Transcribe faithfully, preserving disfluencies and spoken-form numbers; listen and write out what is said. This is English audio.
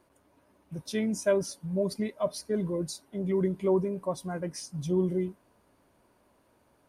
The chain sells mostly upscale goods, including clothing, cosmetics, jewelry.